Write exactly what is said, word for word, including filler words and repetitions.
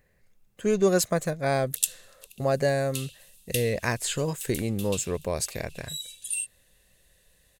توی دو قسمت قبل اومدم اطراف این موضوع رو باز کردم.